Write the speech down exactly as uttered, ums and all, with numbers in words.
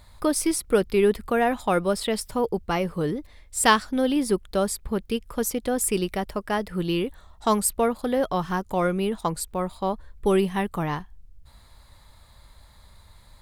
ছফটস্কচিছ প্ৰতিৰোধ কৰাৰ সৰ্বশ্ৰেষ্ঠ উপায় হ'ল শ্বাসনলীযুক্ত স্ফটিকখচিত চিলিকা থকা ধূলিৰ সংস্পৰ্শলৈ অহা কৰ্মীৰ সংস্পৰ্শ পৰিহাৰ কৰা।